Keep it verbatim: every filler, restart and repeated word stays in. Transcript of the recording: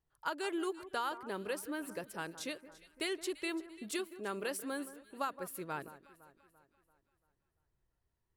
اگر لوٗکھ طاق نمبرَس منٛز گژھَان چھِ تیٚلہِ چھِ تِم جُفت نمبرَس منٛز واپس یِوان۔